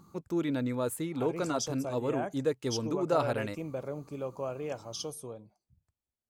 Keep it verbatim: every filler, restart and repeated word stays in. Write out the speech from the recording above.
ಮುತ್ತೂರಿನ ನಿವಾಸಿ ಲೋಕನಾಥನ್ ಅವರು ಇದಕ್ಕೆ ಒಂದು ಉದಾಹರಣೆ.